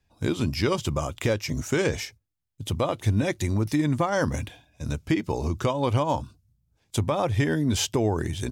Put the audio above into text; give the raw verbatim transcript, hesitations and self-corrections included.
isn't just about catching fish. It's about connecting with the environment and the people who call it home. It's about hearing the stories and